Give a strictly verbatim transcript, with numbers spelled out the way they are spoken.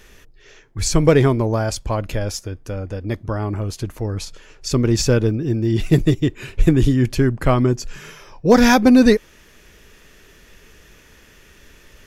With somebody on the last podcast that uh, that Nick Brown hosted for us, somebody said in, in the in the in the YouTube comments, "What happened to the